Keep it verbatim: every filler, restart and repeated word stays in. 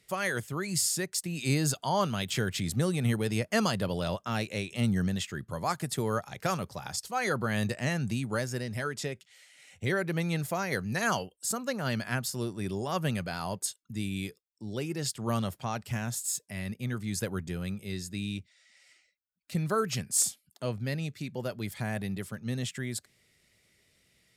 Fire three sixty is on, my churchies. Millian here with you. M I L L I A N, your ministry provocateur, iconoclast, firebrand, and the resident heretic here at Dominion Fire. Now, something I'm absolutely loving about the latest run of podcasts and interviews that we're doing is the convergence of many people that we've had in different ministries.